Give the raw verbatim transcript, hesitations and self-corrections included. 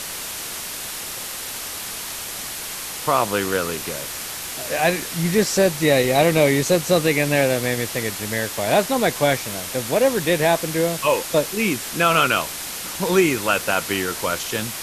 Probably really good. I, you just said, yeah, I don't know. You said something in there that made me think of Jamiroquai. That's not my question, though. Because whatever did happen to him. Oh, but please. No, no, no. Please let that be your question.